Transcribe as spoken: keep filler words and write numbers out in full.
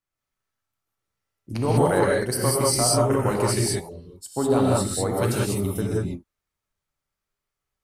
Il nuovo re restò fissato per qualche secondo, spogliandosi poi facendo finta di